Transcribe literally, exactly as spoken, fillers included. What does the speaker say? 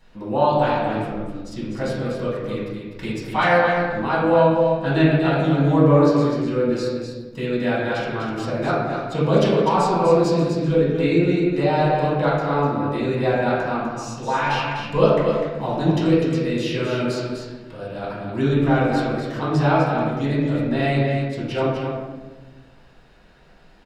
The wall, I went from Stephen Pressfields' book, Paints of Fire, to my wall, and then uh, even more bonuses as you're doing this, this daily dad mastermind we're setting up. So a bunch of awesome bonuses. You go to daily dad book dot com or daily dad dot com slash book. I'll link to it in today's show notes. But uh, I'm really proud of this one. It comes out at the beginning of May, so jump, jump.